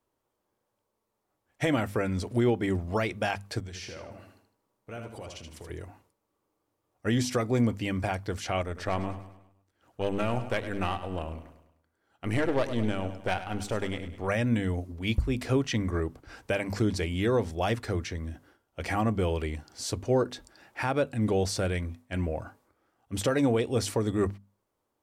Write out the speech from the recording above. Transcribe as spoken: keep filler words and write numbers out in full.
Hey, my friends, we will be right back to the show. But I have a question for you. Are you struggling with the impact of childhood trauma? Well, know that you're not alone. I'm here to let you know that I'm starting a brand new weekly coaching group that includes a year of life coaching, accountability, support, habit and goal setting, and more. I'm starting a waitlist for the group